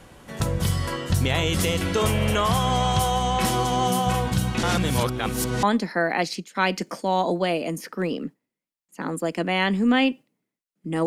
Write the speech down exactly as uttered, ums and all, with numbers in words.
onto her as she tried to claw away and scream. Sounds like a man who might know